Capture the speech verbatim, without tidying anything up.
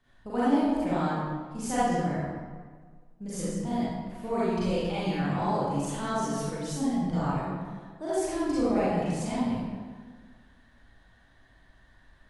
But when they were withdrawn, he said to her, Missus Bennet, before you take any or all of these houses for your son and daughter, let us come to a right understanding.